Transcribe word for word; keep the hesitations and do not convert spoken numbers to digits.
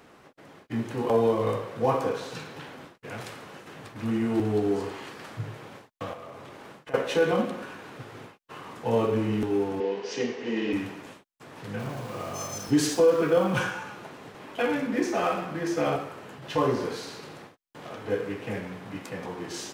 into our waters. Yeah? Do you uh, capture them, or do you simply, you know, uh, whisper to them? I mean, these are these are choices uh, that we can we can always